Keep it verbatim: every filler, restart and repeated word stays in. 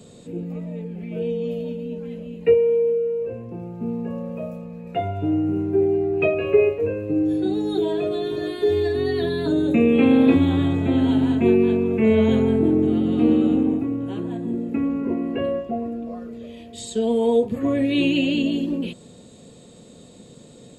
So bring